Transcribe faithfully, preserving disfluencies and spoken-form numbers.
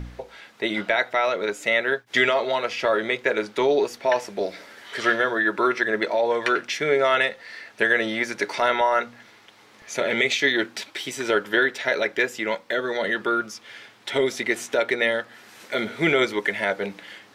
that you backfile it with a sander. Do not want a sharp. You make that as dull as possible, because remember, your birds are going to be all over it, chewing on it. They're going to use it to climb on. So, and make sure your t pieces are very tight like this. You don't ever want your birds' toes to get stuck in there. Um, who knows what can happen.